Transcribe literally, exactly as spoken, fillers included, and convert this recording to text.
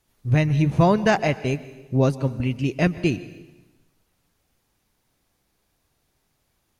when he found the attic was completely empty.